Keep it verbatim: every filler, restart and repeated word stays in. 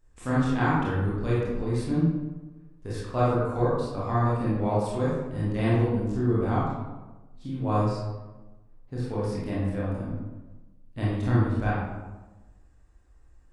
French actor who played the policeman, this clever corpse the harlequin waltzed with and dandled and threw about, he was—" His voice again failed him, and he turned his back.